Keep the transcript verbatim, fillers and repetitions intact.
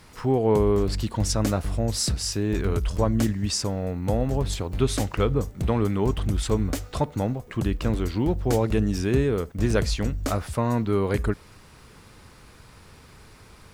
Pour euh, ce qui concerne la France, c'est euh, trois mille huit cents membres sur deux cents clubs. Dans le nôtre, nous sommes trente membres tous les quinze jours pour organiser euh, des actions afin de récolter